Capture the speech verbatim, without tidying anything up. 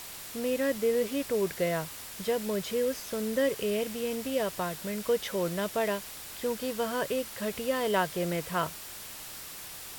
मेरा दिल ही टूट गया जब मुझे उस सुंदर एयरबीएनबी अपार्टमेंट को छोड़ना पड़ा क्योंकि वह एक घटिया इलाके में था।